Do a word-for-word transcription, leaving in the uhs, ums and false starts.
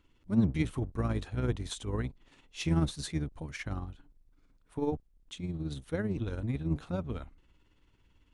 When the beautiful bride heard his story, she asked to see the potsherd, for she was very learned and clever.